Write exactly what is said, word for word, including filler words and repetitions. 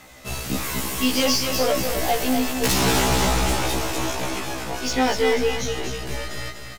He just put, I think he's, he's not doing it.